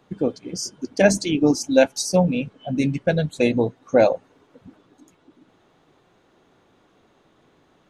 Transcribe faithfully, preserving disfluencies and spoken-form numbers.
Difficulties: The Test Eagles left Sony and the independent label Krell.